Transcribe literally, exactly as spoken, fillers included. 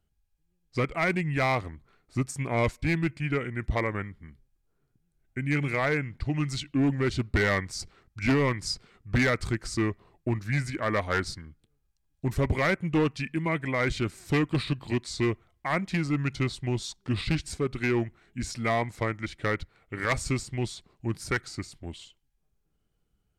Seit einigen Jahren sitzen AfD-Mitglieder in den Parlamenten. In ihren Reihen tummeln sich irgendwelche Bernds, Björns, Beatrixe und wie sie alle heißen und verbreiten dort die immer gleiche völkische Grütze, Antisemitismus, Geschichtsverdrehung, Islamfeindlichkeit, Rassismus und Sexismus.